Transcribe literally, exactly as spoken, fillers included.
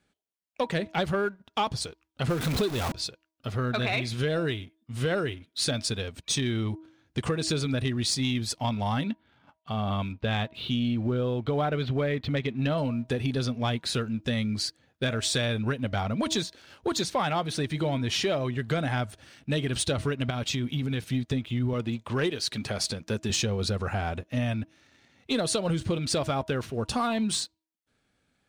Okay, I've heard opposite. I've heard completely opposite. I've heard okay. that he's very, very sensitive to the criticism that he receives online, um, that he will go out of his way to make it known that he doesn't like certain things that are said and written about him, which is which is fine. Obviously, if you go on this show, you're going to have negative stuff written about you, even if you think you are the greatest contestant that this show has ever had. And, you know, someone who's put himself out there four times,